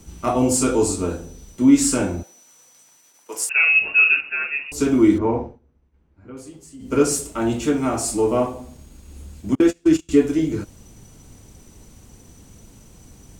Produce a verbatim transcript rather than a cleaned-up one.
A on se ozve, tu jsem. Odsleduj ho, hrozící prst a ničerná slova, budeš-li štědrý k